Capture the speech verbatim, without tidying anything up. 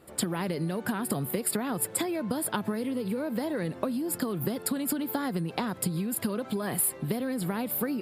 To ride at no cost on fixed routes, tell your bus operator that you're a veteran or use code V E T twenty twenty-five in the app to use CODA Plus. Veterans ride free